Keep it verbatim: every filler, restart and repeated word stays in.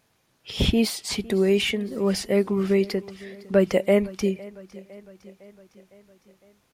His situation was aggravated by the empty